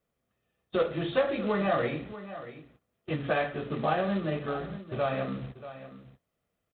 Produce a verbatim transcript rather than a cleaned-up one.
So Giuseppe Guarneri, in fact, is the violin maker that I am